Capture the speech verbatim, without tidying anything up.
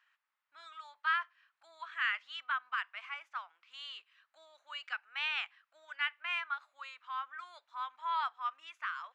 มึงรู้ปะกูหาที่บำบัดไปให้สองที่กูคุยกับแม่กูนัดแม่มาคุยพร้อมลูกพร้อมพ่อพร้อมพี่สาว